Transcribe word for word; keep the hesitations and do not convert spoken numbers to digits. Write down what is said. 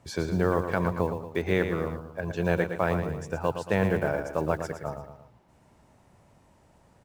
uses neurochemical, behavioral, and genetic findings to help standardize the lexicon.